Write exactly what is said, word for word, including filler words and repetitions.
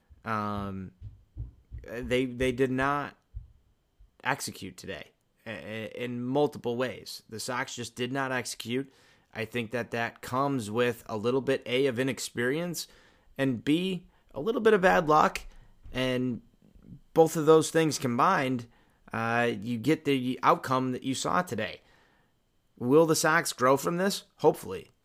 Um, they they did not execute today in multiple ways. The Sox just did not execute. I think that that comes with a little bit, A, of inexperience, and B, a little bit of bad luck. And both of those things combined, uh, you get the outcome that you saw today. Will the Sox grow from this? Hopefully.